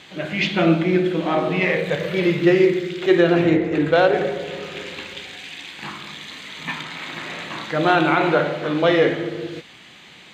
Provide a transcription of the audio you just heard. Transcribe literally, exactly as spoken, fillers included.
مفيش تنقيط في الأرضية، التكفيل الجيد كده ناحية البارد. كمان عندك المية